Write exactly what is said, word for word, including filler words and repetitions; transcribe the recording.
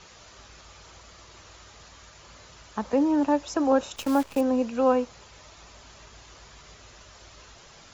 А ты мне нравишься больше, чем Афина и Джой.